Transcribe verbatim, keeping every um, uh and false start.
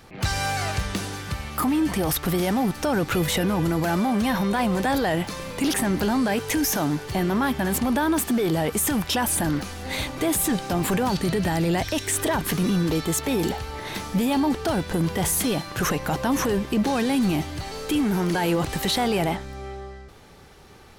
Kom in till oss på Via Motor och provkör någon av våra många Hyundai-modeller. Till exempel Hyundai Tucson, en av marknadens modernaste bilar i S U V-klassen. Dessutom får du alltid det där lilla extra för din inbytesbil. Via motor punkt se, Projektgatan sju i Borlänge. Din Hyundai-återförsäljare.